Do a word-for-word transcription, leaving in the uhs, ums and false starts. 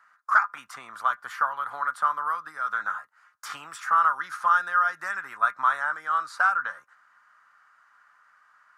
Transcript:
Crappy teams like the Charlotte Hornets on the road the other night. Teams trying to refine their identity like Miami on Saturday.